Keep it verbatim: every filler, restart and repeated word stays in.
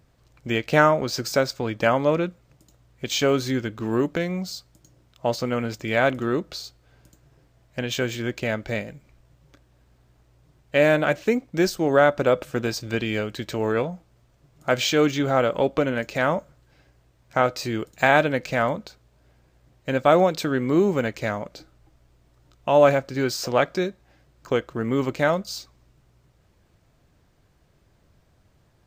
The account was successfully downloaded. It shows you the groupings, also known as the ad groups, and it shows you the campaign. And I think this will wrap it up for this video tutorial. I've showed you how to open an account, how to add an account, and if I want to remove an account, all I have to do is select it, click Remove Accounts,